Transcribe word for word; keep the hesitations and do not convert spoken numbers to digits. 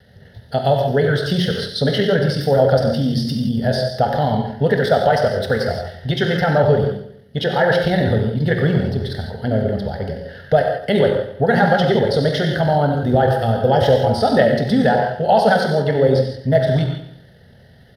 uh, of Raiders t-shirts. So make sure you go to D C four L Custom Tees, T E E S dot com. Look at their stuff, buy stuff, it's great stuff. Get your Midtown Mel hoodie. Get your Irish Cannon hoodie. You can get a green one too, which is kind of cool. I know everybody wants black again. But anyway, we're going to have a bunch of giveaways. So make sure you come on the live, uh, the live show on Sunday to do that. We'll also have some more giveaways next week.